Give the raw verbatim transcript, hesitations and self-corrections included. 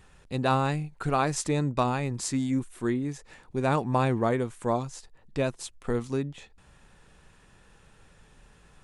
And I, could I stand by and see you freeze, without my right of frost, death's privilege?